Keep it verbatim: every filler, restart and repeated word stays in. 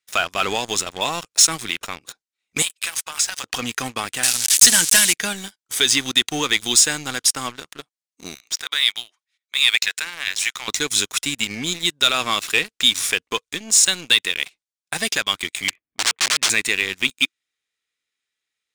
faire valoir vos avoirs sans vous les prendre. Mais quand vous pensez à votre premier compte bancaire, là, tu sais, dans le temps à l'école, là, vous faisiez vos dépôts avec vos scènes dans la petite enveloppe. Là. Mmh, c'était bien beau. Mais avec le temps, ce compte-là vous a coûté des milliers de dollars en frais, puis vous ne faites pas une scène d'intérêt. Avec la banque Q, vous obtenez des intérêts élevés et